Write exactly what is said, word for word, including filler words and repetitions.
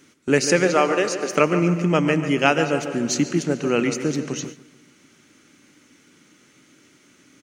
Les seves obres es troben íntimament lligades als principis naturalistes i positivistes.